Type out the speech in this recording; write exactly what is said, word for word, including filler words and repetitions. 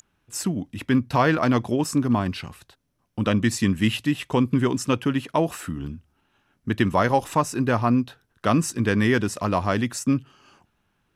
zu, ich bin Teil einer großen Gemeinschaft. Und ein bisschen wichtig konnten wir uns natürlich auch fühlen. Mit dem Weihrauchfass in der Hand, ganz in der Nähe des Allerheiligsten